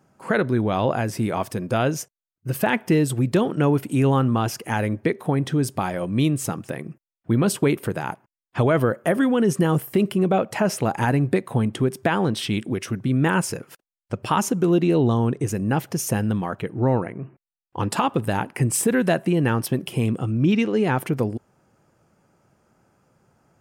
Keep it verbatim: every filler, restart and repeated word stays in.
incredibly well, as he often does. The fact is, we don't know if Elon Musk adding Bitcoin to his bio means something. We must wait for that. However, everyone is now thinking about Tesla adding Bitcoin to its balance sheet, which would be massive. The possibility alone is enough to send the market roaring. On top of that, consider that the announcement came immediately after the